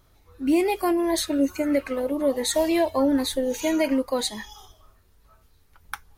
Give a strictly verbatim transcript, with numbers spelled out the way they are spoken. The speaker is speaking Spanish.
Viene con una solución de cloruro de sodio o una solución de glucosa.